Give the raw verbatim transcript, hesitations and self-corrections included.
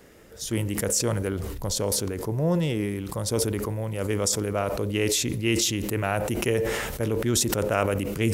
su indicazione del Consorzio dei Comuni. Il Consorzio dei Comuni aveva sollevato dieci tematiche, per lo più si trattava di